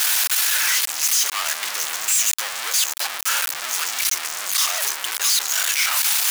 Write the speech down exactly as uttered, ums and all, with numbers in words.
Une mission à un médaillon suspendu à son cou l'ouvrit et montra deux personnages.